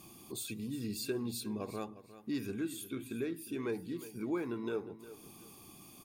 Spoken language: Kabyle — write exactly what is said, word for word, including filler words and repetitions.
seg yidisan-is merra, idles tutlayt timagit d wayen-nniḍen.